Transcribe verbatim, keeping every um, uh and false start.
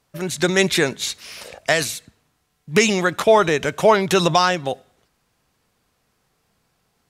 heaven's dimensions as being recorded according to the Bible.